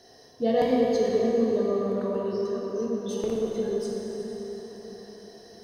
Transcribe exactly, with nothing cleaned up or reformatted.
yari aherekejwe n'umunyamabanga wa Leta muri Minisiteri y'Ubutegetsi bw'igihugu